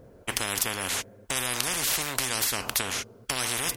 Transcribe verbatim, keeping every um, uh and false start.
Perdeler, erenler için bir azaptır. Ahiret